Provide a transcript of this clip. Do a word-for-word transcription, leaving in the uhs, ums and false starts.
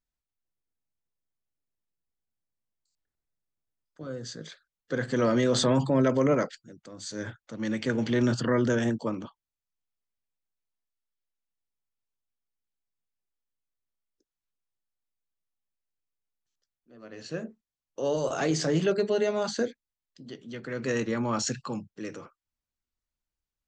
Puede ser. Pero es que los amigos somos como la polola, pues, entonces también hay que cumplir nuestro rol de vez en cuando. ¿Me parece? O ahí, ¿sabéis lo que podríamos hacer? Yo, yo creo que deberíamos hacer completo.